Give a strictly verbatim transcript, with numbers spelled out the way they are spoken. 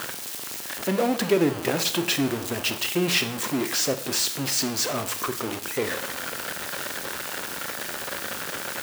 and altogether destitute of vegetation if we accept the species of prickly pear.